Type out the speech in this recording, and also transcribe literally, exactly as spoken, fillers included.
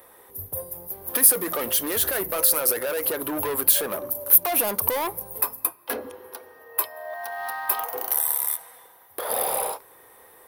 Ty sobie kończ Mieszka i patrz na zegarek, jak długo wytrzymam. W porządku.